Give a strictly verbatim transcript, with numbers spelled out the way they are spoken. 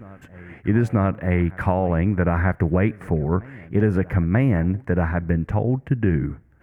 It is not a calling that I have to wait for. It is a command that I have been told to do.